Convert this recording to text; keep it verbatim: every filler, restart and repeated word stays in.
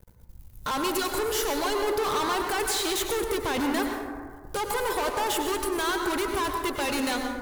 আমি যখন সময় মতো আমার কাজ শেষ করতে পারি না, তখন হতাশ বোধ না করে থাকতে পারি না।